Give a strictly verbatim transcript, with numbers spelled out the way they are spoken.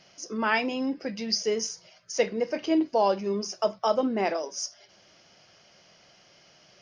Mining produces significant volumes of other metals.